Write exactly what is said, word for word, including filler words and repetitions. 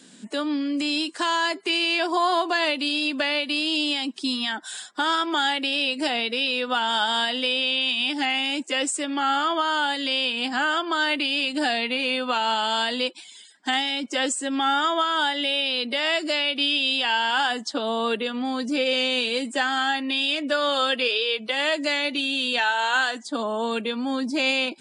तुम दिखाते हो बड़ी बड़ी अखियां, हमारे घर वाले हैं चश्मा वाले, हमारे घर वाले हैं चश्मा वाले। डगरिया छोड़ मुझे जाने दो रे, डगरिया छोड़ मुझे